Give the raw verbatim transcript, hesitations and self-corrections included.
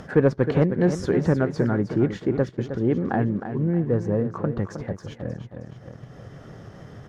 Für das Bekenntnis zur Internationalität steht das Bestreben, einen universellen Kontext herzustellen.